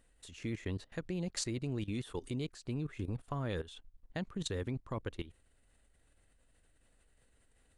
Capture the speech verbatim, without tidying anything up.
institutions have been exceedingly useful in extinguishing fires and preserving property.